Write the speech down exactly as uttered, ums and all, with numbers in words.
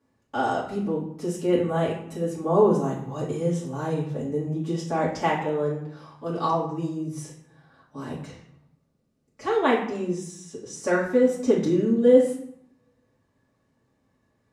uh, people just getting like to this mode is like, what is life? And then you just start tackling on all these like kind of like these surface to-do lists